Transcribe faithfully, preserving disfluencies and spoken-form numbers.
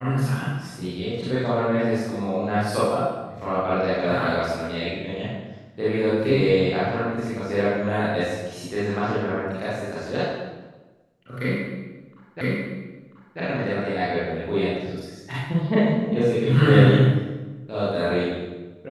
Una ensalada. Sí, chupe camarones es como una sopa que forma parte de acá de la Ajá. gastronomía arequipeña, debido a que actualmente se considera como una de las exquisiteces más emblemáticas de esta ciudad. Ok, ok. Claramente no tiene nada que ver con el cuy, entonces. Yo sé que el cuy ahí, todo terrible.